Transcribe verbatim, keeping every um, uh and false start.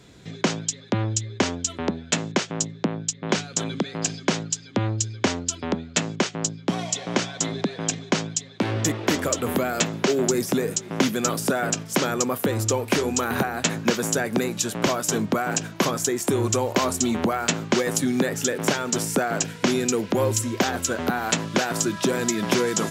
Pick up the vibe, always lit, even outside. Smile on my face, don't kill my high. Never stagnate, just passing by. Can't stay still, don't ask me why. Where to next, let time decide. Me and the world see eye to eye. Life's a journey, enjoy the